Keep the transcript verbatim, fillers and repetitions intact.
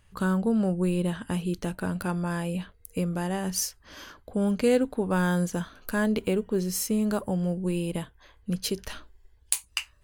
okukanga omubwira ah'eitaka nka maaya embaraasi kwonka erikubanza kandi erikuzisinga omu bwira ni cheetah.